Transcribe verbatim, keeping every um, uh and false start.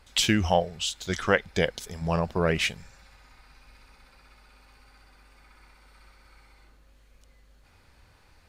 two holes to the correct depth in one operation.